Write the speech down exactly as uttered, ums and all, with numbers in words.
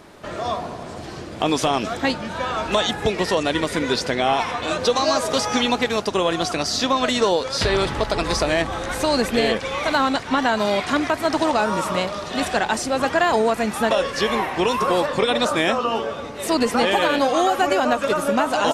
安野さん、はい、まあいっぽんこそはなりませんでしたが、序盤は少し組み負けるようなところはありましたが、終盤はリード、試合を引っ張った感じでしたね。そうですね、えー、ただまだあの単発なところがあるんですね。ですから足技から大技につながる、十分ゴロンとこうこれがありますね。そうですね、えー、ただあの大技ではなくてですね、まず足